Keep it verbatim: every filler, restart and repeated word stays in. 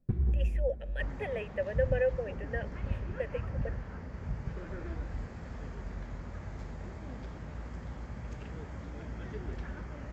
Tissue ꯑꯃꯠꯇ ꯂꯩꯇꯕꯅ ꯃꯔꯝ ꯑꯣꯏꯗꯨꯅ ꯈꯨꯠꯅ ꯇꯩꯊꯣꯛꯄꯅꯤ꯫